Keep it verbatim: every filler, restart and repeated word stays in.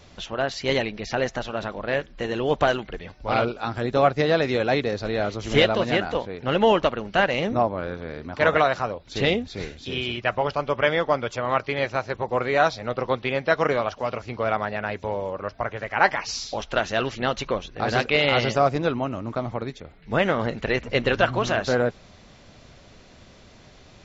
horas, si hay alguien que sale a estas horas a correr, desde luego es para darle un premio. Bueno, al Angelito García ya le dio el aire de salir a las dos y media de la mañana. Cierto, cierto. Sí. No le hemos vuelto a preguntar, ¿eh? No, pues eh, mejor. Creo que lo ha dejado. Sí, sí, sí, sí. Y sí. Tampoco es tanto premio cuando Chema Martínez hace pocos días en otro continente ha corrido a las cuatro o cinco de la mañana ahí por los parques de Caracas. Ostras, he alucinado, chicos. De has, verdad que... has estado haciendo el mono, nunca mejor dicho. Bueno, entre, entre otras cosas. Pero...